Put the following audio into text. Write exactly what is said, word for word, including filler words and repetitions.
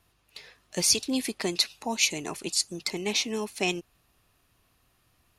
A significant portion of its international fan